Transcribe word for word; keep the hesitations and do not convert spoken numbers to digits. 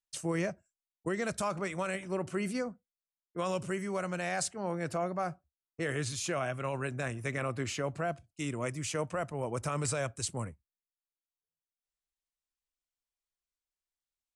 for you. We're going to talk about, you want a little preview? You want a little preview what I'm going to ask him, what we're going to talk about? Here, here's the show. I have it all written down. You think I don't do show prep? Gee, do I do show prep or what? What time was I up this morning?